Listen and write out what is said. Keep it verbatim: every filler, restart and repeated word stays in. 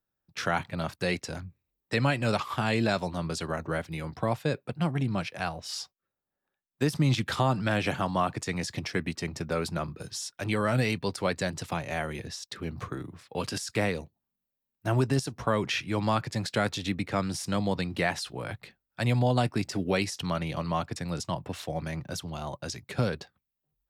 track enough data. They might know the high-level numbers around revenue and profit, but not really much else. This means you can't measure how marketing is contributing to those numbers, and you're unable to identify areas to improve or to scale. And with this approach, your marketing strategy becomes no more than guesswork, and you're more likely to waste money on marketing that's not performing as well as it could.